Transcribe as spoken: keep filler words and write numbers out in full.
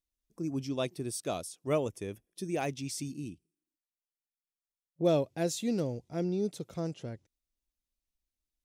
would you like to discuss relative to the I G C E? Well, as you know, I'm new to contract.